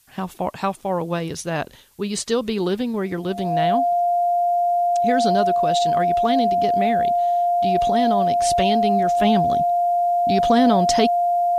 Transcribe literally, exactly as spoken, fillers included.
How far, how far away is that? Will you still be living where you're living now? Here's another question. Are you planning to get married? Do you plan on expanding your family? Do you plan on taking